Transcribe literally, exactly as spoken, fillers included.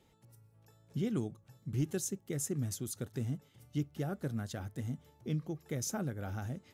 ये लोग भीतर से कैसे महसूस करते हैं, ये क्या करना चाहते हैं, इनको कैसा लग रहा है,